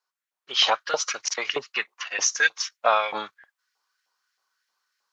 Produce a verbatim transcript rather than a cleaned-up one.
Ich habe das tatsächlich getestet. Ähm